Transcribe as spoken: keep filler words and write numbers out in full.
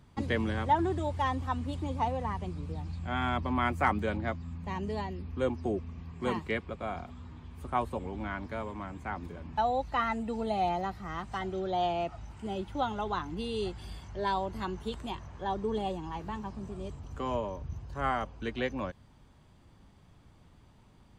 เต็มเลยครับแล้วฤดูการทำพริกในใช้เวลากันกี่เดือนอ่าประมาณสามเดือนครับสามเดือนเริ่มปลูกเริ่มเก็บแล้วก็เข้าส่งโรงงานก็ประมาณสามเดือนแล้วการดูแลล่ะคะการดูแลในช่วงระหว่างที่เราทำพริกเนี่ยเราดูแลอย่างไรบ้างคะคุณพินิจก็ถ้าเล็กๆหน่อย